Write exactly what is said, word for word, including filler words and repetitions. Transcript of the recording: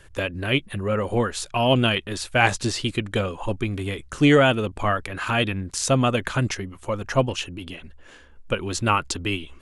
that night and rode a horse all night as fast as he could go, hoping to get clear out of the park and hide in some other country before the trouble should begin. But it was not to be.